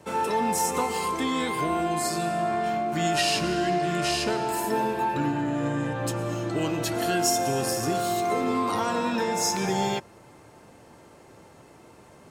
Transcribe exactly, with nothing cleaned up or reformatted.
Uns doch die Rose, wie schön die Schöpfung blüht und Christus sich um alles liebt.